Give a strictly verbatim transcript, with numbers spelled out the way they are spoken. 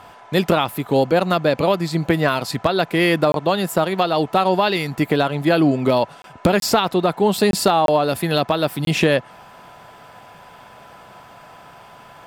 Nel traffico Bernabé prova a disimpegnarsi, palla che da Ordóñez arriva a Lautaro Valenti che la rinvia lungo, pressato da Consensao, alla fine la palla finisce